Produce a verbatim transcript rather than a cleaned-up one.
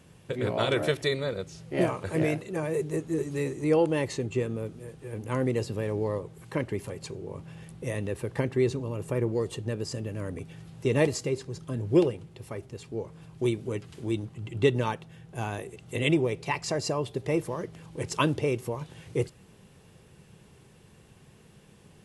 You know, Not at right. fifteen minutes. Yeah, I yeah. mean, no, the, the, the old maxim, Jim, uh, an army doesn't fight a war, a country fights a war. And if a country isn't willing to fight a war, it should never send an army. The United States was unwilling to fight this war. We would, we did not uh, in any way tax ourselves to pay for it. It's unpaid for. It's